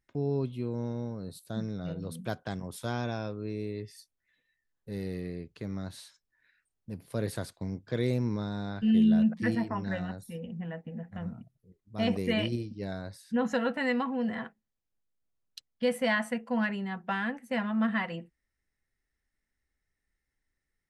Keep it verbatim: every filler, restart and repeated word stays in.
pollo, están la- los Ok. plátanos árabes, eh, ¿qué más? De fresas con crema, Mm, fresas con crema, gelatinas, sí, gelatinas ah, también. Este, banderillas. nosotros tenemos una que se hace con harina pan, que se llama majarit.